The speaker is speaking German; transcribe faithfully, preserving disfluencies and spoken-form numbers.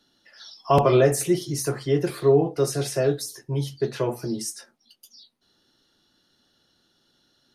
Aber letztlich ist doch jeder froh, dass er selbst nicht betroffen ist.